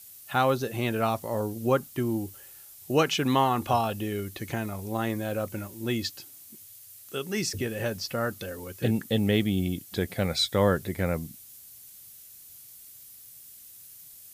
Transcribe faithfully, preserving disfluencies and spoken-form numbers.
how is it handed off, or what do what should Ma and Pa do to kind of line that up and at least at least get a head start there with it? And and maybe to kind of start to kind of